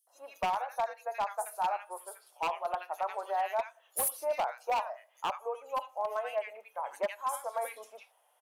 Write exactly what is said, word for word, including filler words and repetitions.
कि बारह तारीख तक आपका सारा प्रोसेस फॉर्म वाला खत्म हो जाएगा। उसके बाद क्या है, uploading of online admit card यथा समय सूचित